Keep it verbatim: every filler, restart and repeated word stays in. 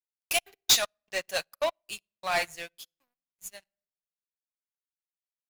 it can be shown that a co-equalizer Q is an